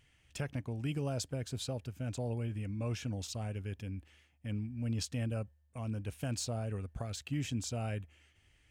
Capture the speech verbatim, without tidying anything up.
technical legal aspects of self-defense all the way to the emotional side of it. And, and when you stand up on the defense side or the prosecution side,